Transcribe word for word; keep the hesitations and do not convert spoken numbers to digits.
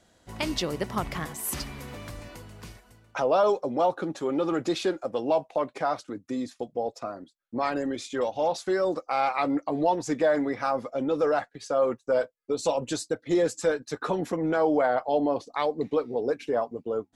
Enjoy the podcast. Hello and welcome to another edition of the Lob Podcast with D's Football Times. My name is Stuart Horsfield, uh, and, and once again we have another episode that, that sort of just appears to, to come from nowhere, almost out the blue, well literally out the blue.